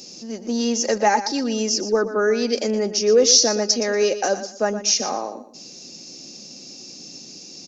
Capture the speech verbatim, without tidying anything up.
These evacuees were buried in the Jewish cemetery of Funchal.